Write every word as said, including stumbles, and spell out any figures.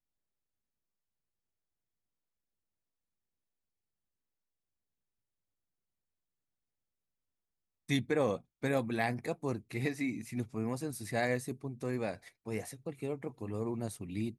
Sí, pero, pero blanca, ¿por qué? Si, si nos podemos ensuciar a ese punto iba, podía ser cualquier otro color, un azulito.